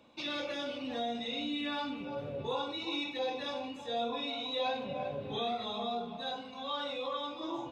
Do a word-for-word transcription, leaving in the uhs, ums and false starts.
هنيا وميتة سويا ومردا غير مخ